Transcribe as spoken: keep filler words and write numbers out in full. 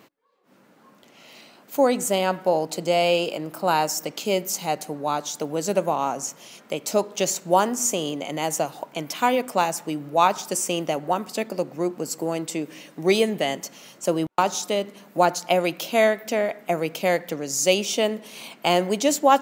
For example, today in class, the kids had to watch The Wizard of Oz. They took just one scene, and as an entire class, we watched the scene that one particular group was going to reinvent. So we watched it, watched every character, every characterization, and we just watched